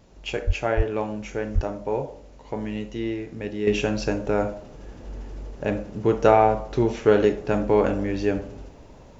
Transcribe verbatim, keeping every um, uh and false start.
Chek Chai Long Chuen Temple, Community Mediation Centre and Buddha Tooth Relic Temple and Museum.